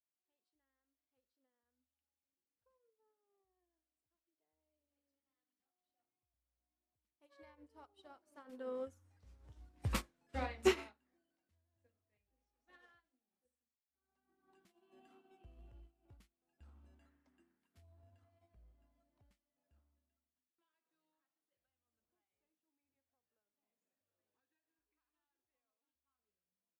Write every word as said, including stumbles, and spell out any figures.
H and M, H and M, Converse, happy days. H and M, Topshop, sandals. Right.